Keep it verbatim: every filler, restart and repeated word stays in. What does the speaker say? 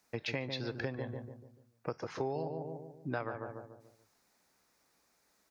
may change his opinion, but the fool never.